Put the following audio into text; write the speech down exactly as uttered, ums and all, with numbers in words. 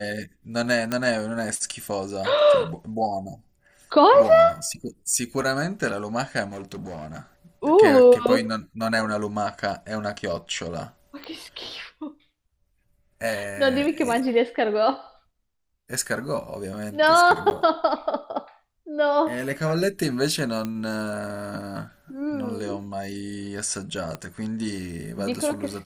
non è, non è- non è schifosa, cioè, bu- buona, Cosa? buona. Sicu- sicuramente la lumaca è molto buona, che, che Uh, poi non, non è una lumaca, è una chiocciola. ma che schifo. No, dimmi È, che è- mangi l'escargot. escargot, ovviamente, escargot. No! E No! le cavallette invece non, eh, non le ho Mm. mai assaggiate, quindi vado Dicono che, sull'usato